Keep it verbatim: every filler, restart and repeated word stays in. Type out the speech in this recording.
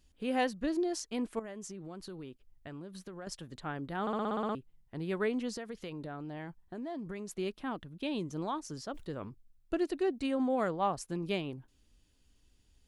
He has business in Forense once a week and lives the rest of the time down, and he arranges everything down there and then brings the account of gains and losses up to them. But it's a good deal more loss than gain.